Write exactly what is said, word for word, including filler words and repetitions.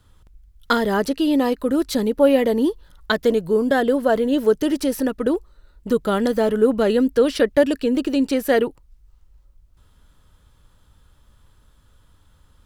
ఆ రాజకీయ నాయకుడు చనిపోయాడని అతని గూండాలు వారిని ఒత్తిడి చేసినప్పుడు దుకాణదారులు భయంతో షట్టర్లు కిందికి దించేశారు.